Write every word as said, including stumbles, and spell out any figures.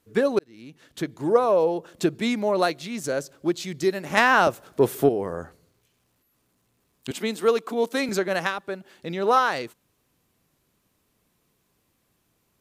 ability to grow, to be more like Jesus, which you didn't have before. Which means really cool things are going to happen in your life.